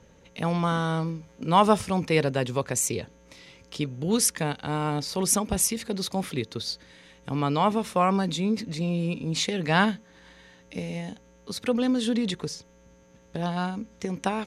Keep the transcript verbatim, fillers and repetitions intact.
É uma nova fronteira da advocacia, que busca a solução pacífica dos conflitos. É uma nova forma de, de enxergar é, os problemas jurídicos, para tentar